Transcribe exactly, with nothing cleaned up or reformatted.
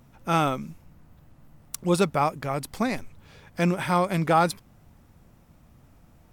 um, was about God's plan and how, and God's